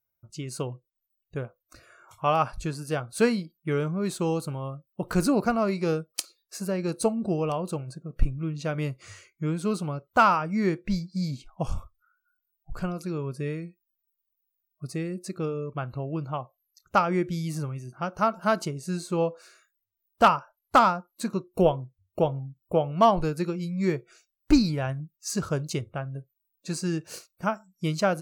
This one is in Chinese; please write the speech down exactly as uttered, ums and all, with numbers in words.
接受。对啊，好啦，就是这样。所以有人会说什么、哦、可是我看到一个是在一个中国老总这个评论下面，有人说什么大悦必易哦，我看到这个我直接我直接这个满头问号。大悦必易是什么意思？他他他解释说大大这个广广广袤的这个音乐必然是很简单的，就是他言下